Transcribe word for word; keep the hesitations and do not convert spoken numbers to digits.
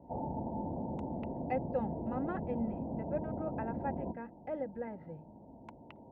etɔ̃, mama ene, teƒeɖoɖo alafa ɖeka, ele blaeve.